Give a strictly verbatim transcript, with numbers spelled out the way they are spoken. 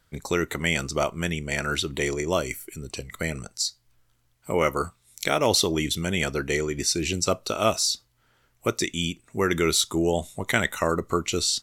and clear commands about many manners of daily life in the Ten Commandments. However, God also leaves many other daily decisions up to us. What to eat, where to go to school, what kind of car to purchase,